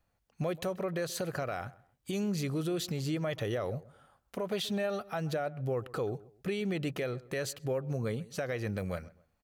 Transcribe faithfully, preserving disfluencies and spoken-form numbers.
मध्य प्रदेश सोरखारा इं जिगुजौ स्निजि मायथाइयाव प्रफेशनेल आनजाद बर्डखौ प्रि-मेडिकेल टेस्ट बर्ड मुङै जागायजेनदोंमोन।